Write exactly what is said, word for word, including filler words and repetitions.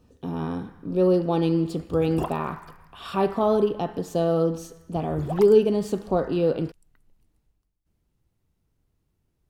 uh, really wanting to bring back high quality episodes that are really going to support you and